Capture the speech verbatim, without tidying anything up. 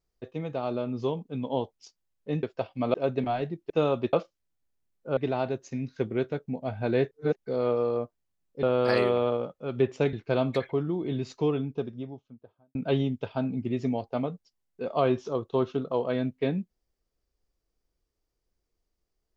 بيعتمد على نظام النقاط. انت بتفتح ملف تقدم عادي، بتبدا بتف سجل عدد سنين خبرتك، مؤهلاتك، آه، ايوه آه، بتسجل الكلام ده كله. السكور اللي انت بتجيبه في امتحان، اي امتحان انجليزي معتمد، ايلتس او تويفل او ايا كان.